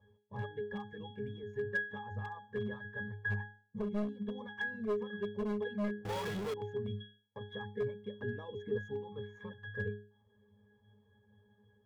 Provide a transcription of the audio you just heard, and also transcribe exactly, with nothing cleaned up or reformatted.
और हमने काफिरों के लिए जिल्लत का अजाब तैयार कर रखा है। और चाहते हैं कि अल्लाह और उसके रसूलों में फर्क करे।